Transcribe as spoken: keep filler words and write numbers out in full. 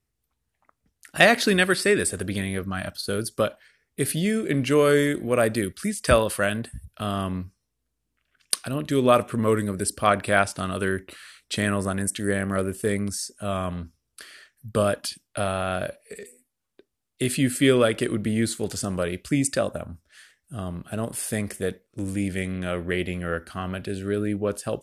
I actually never say this at the beginning of my episodes, but if you enjoy what I do, please tell a friend. Um, I don't do a lot of promoting of this podcast on other channels on Instagram or other things. Um, but uh, if you feel like it would be useful to somebody, please tell them. Um, I don't think that leaving a rating or a comment is really what's helpful.